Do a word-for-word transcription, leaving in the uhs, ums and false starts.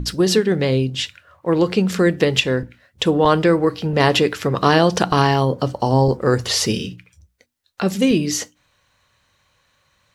wizard or mage, or looking for adventure, to wander working magic from isle to isle of all Earthsea. Of these,